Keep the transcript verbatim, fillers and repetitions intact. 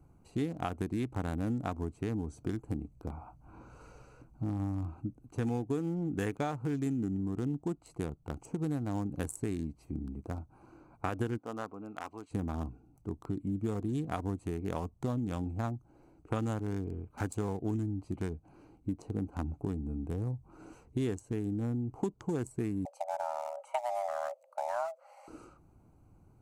아들이 바라는 아버지의 모습일 테니까. 어, 제목은 내가 흘린 눈물은 꽃이 되었다. 최근에 나온 에세이집입니다. 아들을 떠나보는 아버지의 마음, 또 그 이별이 아버지에게 어떤 영향, 변화를 가져오는지를 이 책은 담고 있는데요. 이 에세이는 포토 에세이